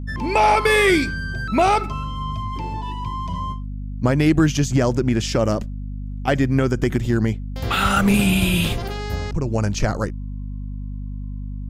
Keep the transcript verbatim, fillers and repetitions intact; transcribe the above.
Mommy! Mom! My neighbors just yelled at me to shut up. I didn't know that they could hear me. Mommy! Put a one in chat right.